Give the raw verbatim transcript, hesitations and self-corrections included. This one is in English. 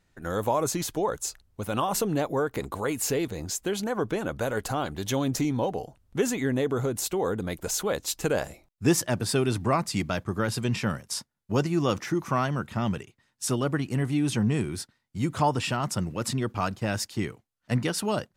Partner of Odyssey Sports. With an awesome network and great savings, there's never been a better time to join T-Mobile. Visit your neighborhood store to make the switch today. This episode is brought to you by Progressive Insurance. Whether you love true crime or comedy, celebrity interviews or news, you call the shots on what's in your podcast queue. And guess what?